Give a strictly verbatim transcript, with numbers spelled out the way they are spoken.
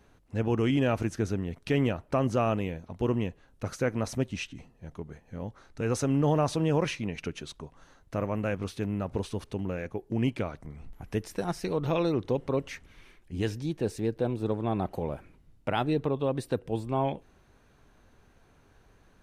nebo do jiné africké země, Kenia, Tanzánie a podobně, tak jste jak na smetišti. Jakoby, jo? To je zase mnohonásobně horší než to Česko. Ta Rwanda je prostě naprosto v tomhle jako unikátní. A teď jste asi odhalil to, proč jezdíte světem zrovna na kole. Právě proto, abyste poznal